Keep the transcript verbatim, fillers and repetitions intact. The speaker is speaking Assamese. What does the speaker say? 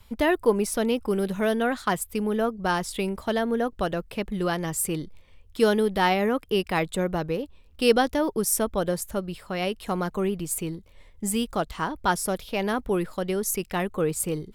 ইণ্টাৰ কমিশ্যনে কোনো ধৰণৰ শাস্তিমূলক বা শৃংখলামূলক পদক্ষেপ লোৱা নাছিল কিয়নো ডায়াৰক এই কাৰ্যৰ বাবে কেইবাটাও উচ্চপদস্থ বিষয়াই ক্ষমা কৰি দিছিল, যি কথা পাছত সেনা পৰিষদেও স্বীকাৰ কৰিছিল।